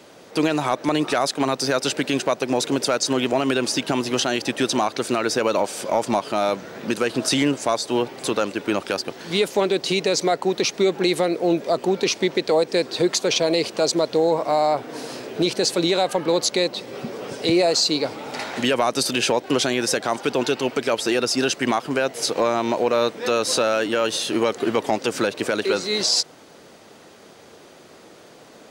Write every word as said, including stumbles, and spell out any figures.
Hat man im Klasko, man hat das erste Spiel gegen Spartak Moskau mit zwei zu null gewonnen. Mit dem Sieg kann man sich wahrscheinlich die Tür zum Achtelfinale sehr weit auf, aufmachen. Mit welchen Zielen fährst du zu deinem Debüt nach Glasgow? Wir fahren dorthin, dass wir ein gutes Spiel abliefern, und ein gutes Spiel bedeutet höchstwahrscheinlich, dass man da äh, nicht als Verlierer vom Platz geht, eher als Sieger. Wie erwartest du die Schotten? Wahrscheinlich eine sehr kampfbetonte Truppe. Glaubst du eher, dass ihr das Spiel machen werdet ähm, oder dass äh, ihr euch über, über Konter vielleicht gefährlich werdet?